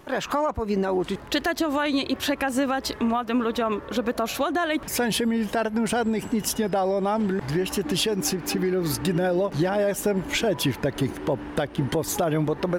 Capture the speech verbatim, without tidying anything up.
Szkoła powinna uczyć. Czytać o wojnie i przekazywać młodym ludziom, żeby to szło dalej. W sensie militarnym żadnych nic nie dało nam. dwieście tysięcy cywilów zginęło. Ja jestem przeciw takich, po, takim powstaniom, bo to